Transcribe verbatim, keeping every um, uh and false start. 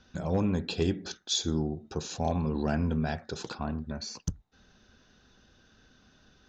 Own a cape to perform a random act of kindness.